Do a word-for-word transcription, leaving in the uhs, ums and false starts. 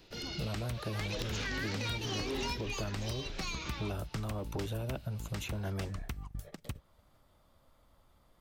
La manca de neteja podria dificultar molt la nova posada en funcionament.